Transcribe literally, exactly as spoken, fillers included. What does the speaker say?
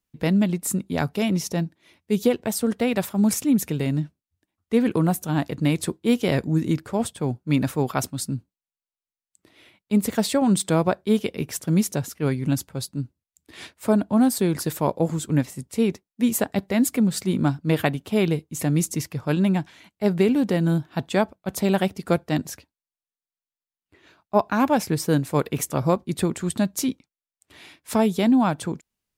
Taliban-militsen i Afghanistan ved hjælp af soldater fra muslimske lande. Det vil understrege, at NATO ikke er ude i et korstog, mener Fogh Rasmussen. Integrationen stopper ikke ekstremister, skriver Jyllands-Posten. For en undersøgelse fra Aarhus Universitet viser, at danske muslimer med radikale islamistiske holdninger er veluddannede, har job og taler rigtig godt dansk. Og arbejdsløsheden får et ekstra hop i to tusind og ti. Fra januar to